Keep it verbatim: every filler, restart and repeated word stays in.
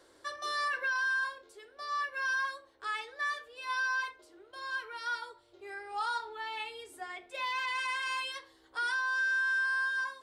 Tomorrow, tomorrow, I love ya. Tomorrow, you're always a day